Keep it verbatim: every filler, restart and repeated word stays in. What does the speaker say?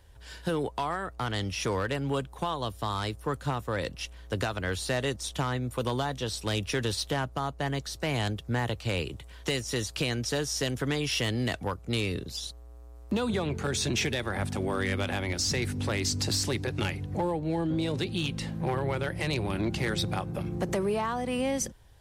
who are uninsured and would qualify for coverage. The governor said it's time for the legislature to step up and expand Medicaid. This is Kansas Information Network News. No young person should ever have to worry about having a safe place to sleep at night, or a warm meal to eat, or whether anyone cares about them. But the reality is,